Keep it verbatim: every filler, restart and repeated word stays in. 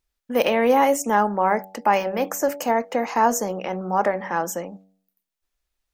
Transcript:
The area is now marked by a mix of character housing and modern housing.